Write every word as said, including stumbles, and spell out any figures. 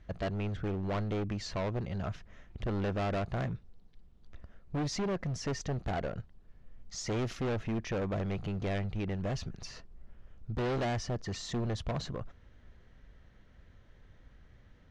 that that means we'll one day be solvent enough to live out our time. We've seen a consistent pattern. Save for your future by making guaranteed investments. Build assets as soon as possible.